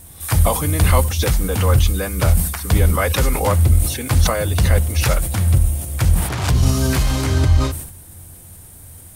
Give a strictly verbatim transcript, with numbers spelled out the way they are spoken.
Auch in den Hauptstädten der deutschen Länder sowie an weiteren Orten finden Feierlichkeiten statt.